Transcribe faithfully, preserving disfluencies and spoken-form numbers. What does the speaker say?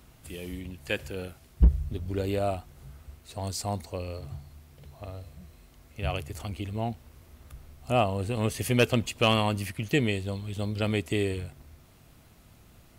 Il y a eu une tête de Boulaya sur un centre, euh, euh, il a arrêté tranquillement. Voilà, on, on s'est fait mettre un petit peu en, en difficulté, mais ils n'ont jamais été